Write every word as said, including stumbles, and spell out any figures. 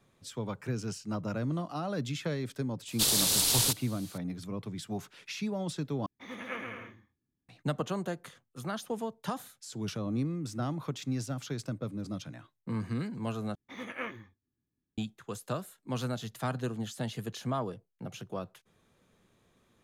Słowa kryzys nadaremno, ale dzisiaj w tym odcinku naszych poszukiwań fajnych zwrotów i słów siłą sytuacji. Na początek, znasz słowo tough? Słyszę o nim, znam, choć nie zawsze jestem pewny znaczenia. Mhm, może znaczyć it was tough, może znaczyć twardy również w sensie wytrzymały, na przykład